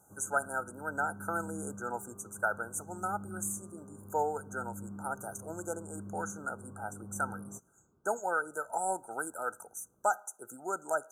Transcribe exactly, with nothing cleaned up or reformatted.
Just right now that you are not currently a Journal Feed subscriber and so will not be receiving the full Journal Feed podcast, only getting a portion of the past week summaries. Don't worry, they're all great articles, but if you would like